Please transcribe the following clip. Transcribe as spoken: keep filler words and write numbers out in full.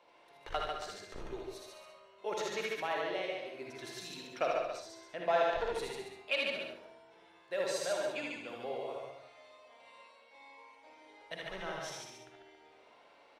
pugs and poodles, or to lift my leg against deceived troubles, and by opposing end them, they'll smell you no more. And when I sleep,